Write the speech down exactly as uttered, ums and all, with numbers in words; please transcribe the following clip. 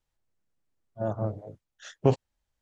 हाँ हाँ हाँ। वो